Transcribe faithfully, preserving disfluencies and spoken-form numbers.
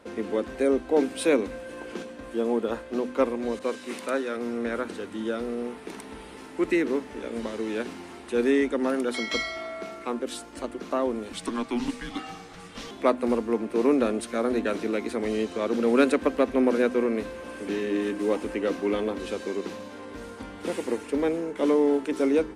Ini buat Telkomsel yang udah nuker motor kita yang merah jadi yang putih bro, yang baru ya. Jadi kemarin udah sempet hampir satu tahun ya, setengah tahun lebih lah. Plat nomor belum turun dan sekarang diganti lagi sama unit baru. Mudah-mudahan cepat plat nomornya turun nih, di dua atau tiga bulan lah bisa turun. Cakep bro, cuman kalau kita lihat